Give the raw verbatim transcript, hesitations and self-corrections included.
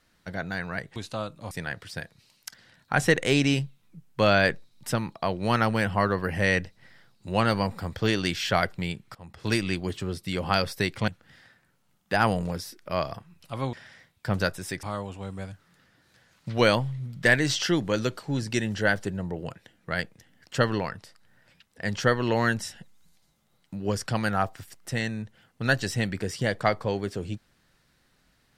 I got nine right. We start oh. sixty-nine percent. I said eighty, but some uh, one I went hard over head. One of them completely shocked me completely, which was the Ohio State claim. That one was uh I've comes out to six. Ohio was way better. Well, that is true, but look who's getting drafted number one, right? Trevor Lawrence. And Trevor Lawrence was coming off of ten. Well, not just him, because he had caught COVID, so he